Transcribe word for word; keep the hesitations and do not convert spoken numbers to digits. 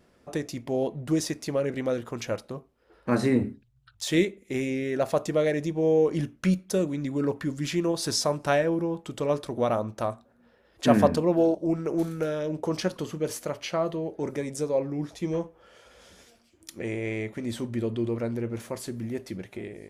tipo due settimane prima del concerto. Ah sì? Sì, e l'ha fatti pagare tipo il pit, quindi quello più vicino, sessanta euro, tutto l'altro quaranta. Cioè ha fatto Mm. proprio un, un- un concerto super stracciato, organizzato all'ultimo, e quindi subito ho dovuto prendere per forza i biglietti perché